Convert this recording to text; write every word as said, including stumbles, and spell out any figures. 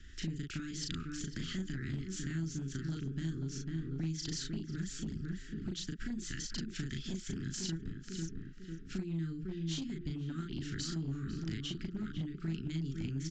Through the dry stalks of the heather and its thousands of little bells raised a sweet rustling, which the princess took for the hissing of serpents. For, you know, she had been naughty for so long that she could not do a great many things